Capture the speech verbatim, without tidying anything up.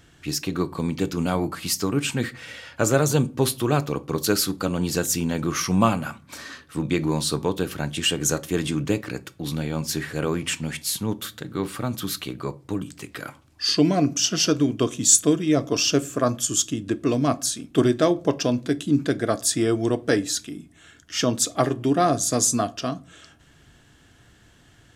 Pieskiego Komitetu Nauk Historycznych, a zarazem postulator procesu kanonizacyjnego Schumana. W ubiegłą sobotę Franciszek zatwierdził dekret uznający heroiczność cnót tego francuskiego polityka. Schuman przeszedł do historii jako szef francuskiej dyplomacji, który dał początek integracji europejskiej. Ksiądz Ardura zaznacza,